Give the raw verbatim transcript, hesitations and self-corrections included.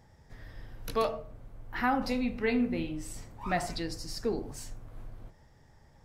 But how do we bring these messages to schools?